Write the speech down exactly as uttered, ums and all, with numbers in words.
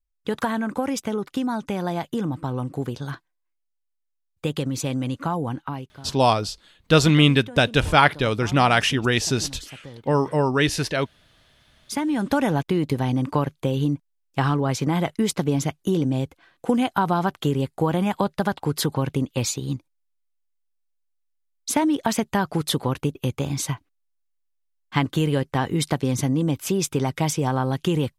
jotka hän on koristellut kimalteella ja ilmapallon kuvilla. Tekemiseen meni kauan aikaa. Laws doesn't mean that, that de facto there's not actually racist or, or racist out. Sammy on todella tyytyväinen kortteihin ja haluaisi nähdä ystäviensä ilmeet, kun he avaavat kirjekuoren ja ottavat kutsukortin esiin. Sammy asettaa kutsukortit eteensä. Hän kirjoittaa ystäviensä nimet siistillä käsialalla kirjekuoreen.